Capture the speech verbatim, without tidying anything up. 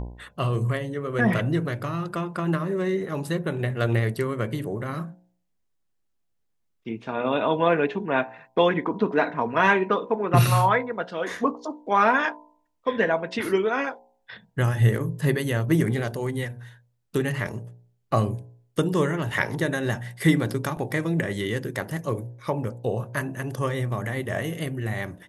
Ừ, khoan, nhưng mà bình tĩnh, nhưng mà có có có nói với ông sếp lần nào lần nào chưa về cái vụ đó? Thì trời ơi ông ơi, nói chung là tôi thì cũng thuộc dạng thảo mai, tôi cũng không có dám nói, nhưng mà trời ơi, bức xúc quá, không thể nào mà chịu được nữa. Rồi, hiểu. Thì bây giờ ví dụ như là tôi nha, tôi nói thẳng. Ừ, tính tôi rất là thẳng, cho nên là khi mà tôi có một cái vấn đề gì á, tôi cảm thấy ừ không được, ủa anh anh thuê em vào đây để em làm